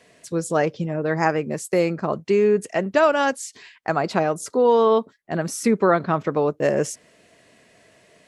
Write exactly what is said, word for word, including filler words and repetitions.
was like, you know, they're having this thing called Dudes and Donuts at my child's school, and I'm super uncomfortable with this.